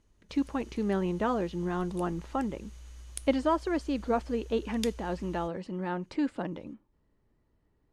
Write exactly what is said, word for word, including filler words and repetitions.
two point two million dollars in Round one funding. It has also received roughly eight hundred thousand dollars in Round two funding.